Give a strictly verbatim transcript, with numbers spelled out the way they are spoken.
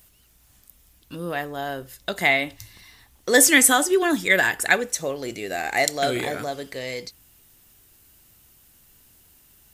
Ooh, I love. Okay. Listeners, tell us if you want to hear that, because I would totally do that. I love, oh, yeah. I love a good...